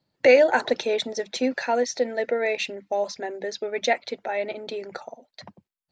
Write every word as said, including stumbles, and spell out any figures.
Bail applications of two Khalistan Liberation Force members were rejected by an Indian court.